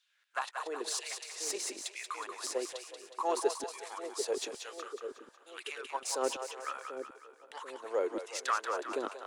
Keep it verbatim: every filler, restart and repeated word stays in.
That coin of safety, ceasing to be a coin of safety, caused us to move on in search of children. We came upon Sergeant Moreau, blocking the road with his tight gun.